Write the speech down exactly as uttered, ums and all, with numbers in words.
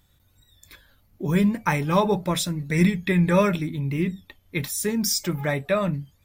When I love a person very tenderly indeed, it seems to brighten.